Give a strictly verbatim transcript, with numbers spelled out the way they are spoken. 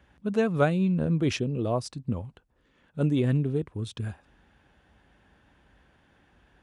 But their vain ambition lasted not, and the end of it was death.